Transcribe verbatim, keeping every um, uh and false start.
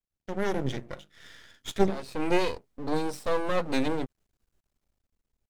Bunu öğrenecekler. İşte Ya şimdi bu insanlar dediğim gibi